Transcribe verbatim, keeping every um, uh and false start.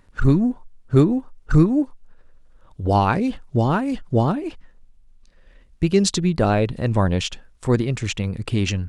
Who? Who? Who? Why? Why? Why? Begins to be dyed and varnished for the interesting occasion.